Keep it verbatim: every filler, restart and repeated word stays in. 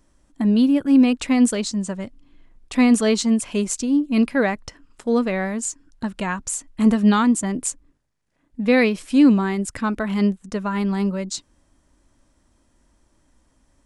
Immediately make translations of it. Translations hasty, incorrect, full of errors, of gaps, and of nonsense. Very few minds comprehend the divine language.